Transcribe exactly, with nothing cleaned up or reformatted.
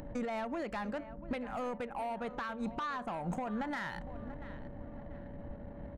ดีแล้วผู้จัดการก็เป็นเออเป็นอไปตามอีป้าสองคนนั่นน่ะ